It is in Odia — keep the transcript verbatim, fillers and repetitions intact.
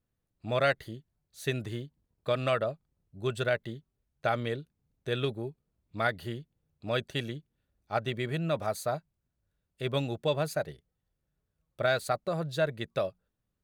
ମରାଠୀ, ସିନ୍ଧୀ, କନ୍ନଡ଼, ଗୁଜରାଟୀ, ତାମିଲ, ତେଲୁଗୁ, ମାଘୀ, ମୈଥିଲି ଆଦି ବିଭିନ୍ନ ଭାଷା ଏବଂ ଉପଭାଷାରେ ପ୍ରାୟ ସାତ ହଜାର ଗୀତ